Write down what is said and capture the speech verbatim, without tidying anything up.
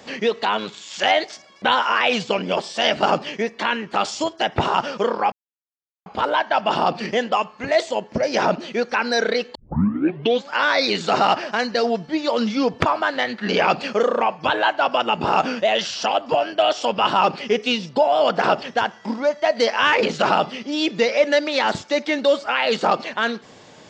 You can sense the eyes on yourself. You can't sutepa in the place of prayer. You can record those eyes and they will be on you permanently. It is God that created the eyes. If the enemy has taken those eyes and